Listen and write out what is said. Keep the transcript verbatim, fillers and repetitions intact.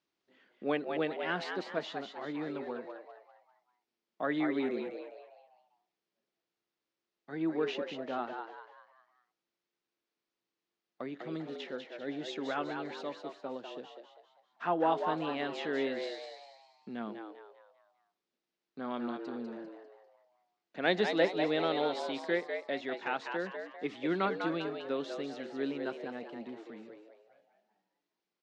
When, when asked the question, are you in the Word? Are you reading? Are you worshiping God? Are you coming to church? Are you surrounding yourself with fellowship? How often the answer is no. No, I'm not doing that. Can I just let you in on a little secret as your pastor? If you're not doing those things, there's really nothing I can do for you.